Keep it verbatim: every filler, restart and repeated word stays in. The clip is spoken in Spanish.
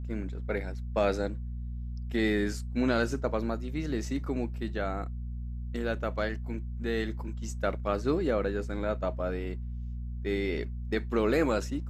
que muchas parejas pasan, que es como una de las etapas más difíciles, sí, como que ya en la etapa del, del conquistar pasó y ahora ya está en la etapa de, de, de problemas, sí,